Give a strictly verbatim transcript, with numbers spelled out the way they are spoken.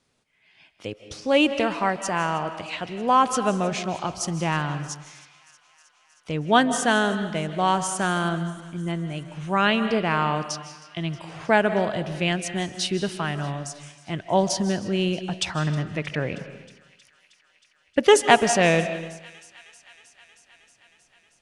They played their hearts out. They had lots of emotional ups and downs. They won some, they lost some, and then they grinded out an incredible advancement to the finals and ultimately a tournament victory. But this episode